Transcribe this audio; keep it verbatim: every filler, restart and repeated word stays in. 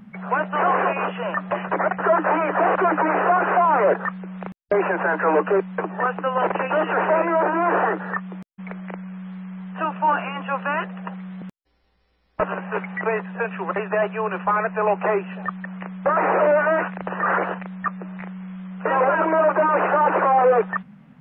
What's the location? Echo Chief, Echo Chief, shot fired. Station Central location. What's the location? Mister Samuel Wilson. two four Angel Vet. Station Central, raise that unit, find out the location. Right, sir. So, one middle down, shot fired.